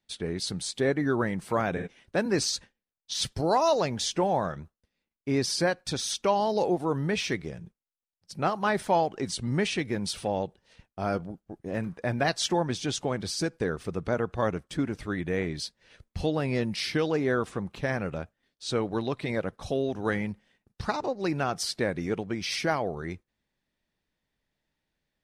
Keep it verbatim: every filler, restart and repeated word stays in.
Some steadier rain Friday. Then this sprawling storm is set to stall over Michigan. It's not my fault. It's Michigan's fault. Uh, and, and that storm is just going to sit there for the better part of two to three days, pulling in chilly air from Canada. So we're looking at a cold rain, probably not steady. It'll be showery.